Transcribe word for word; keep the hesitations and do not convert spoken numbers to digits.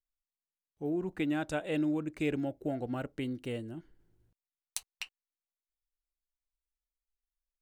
Uhuru Kenyatta en wuod ker mokwongo mar piny Kenya.